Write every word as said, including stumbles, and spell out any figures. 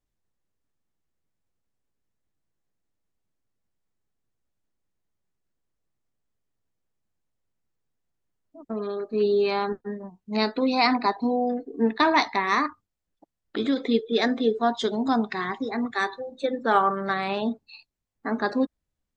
Ờ, thì à, nhà tôi hay ăn cá thu, các loại cá. Ví dụ thịt thì ăn thịt kho trứng, còn cá thì ăn cá thu chiên giòn này, ăn cá thu.